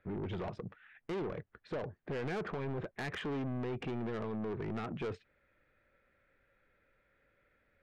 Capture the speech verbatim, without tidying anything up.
which is awesome. Anyway, so they're now toying with actually making their own movie, not just